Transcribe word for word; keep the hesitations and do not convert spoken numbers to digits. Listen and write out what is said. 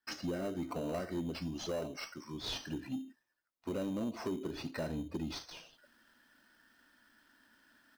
piada e com lágrimas nos olhos que vos escrevi, porém não foi para ficarem tristes.